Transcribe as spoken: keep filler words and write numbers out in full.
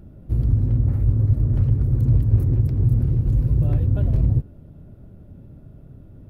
Babae pa, no?